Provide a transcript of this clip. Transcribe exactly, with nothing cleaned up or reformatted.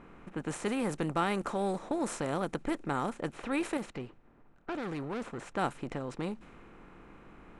that the city has been buying coal wholesale at the pit mouth at three fifty. Utterly worthless stuff, he tells me.